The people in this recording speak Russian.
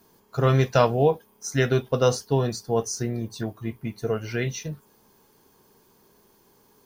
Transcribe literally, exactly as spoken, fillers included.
Кроме того, следует по достоинству оценить и укрепить роль женщин